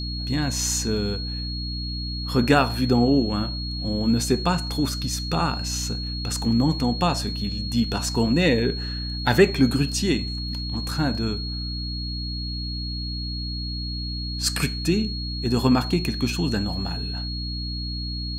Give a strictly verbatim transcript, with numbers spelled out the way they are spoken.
bien ce regard vu d'en haut, hein, on ne sait pas trop ce qui se passe, parce qu'on n'entend pas ce qu'il dit, parce qu'on est avec le grutier, en train de scruter et de remarquer quelque chose d'anormal.